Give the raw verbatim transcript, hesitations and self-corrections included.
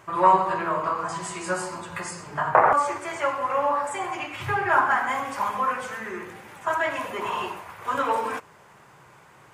노하우들을 얻어가실 수 있었으면 좋겠습니다. 실제적으로 학생들이 필요로 하는 정보를 줄 선배님들이 오늘 오후